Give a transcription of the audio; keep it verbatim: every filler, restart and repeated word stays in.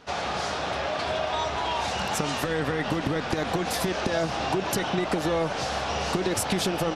Some very, very good work there, good fit there, good technique as well, good execution from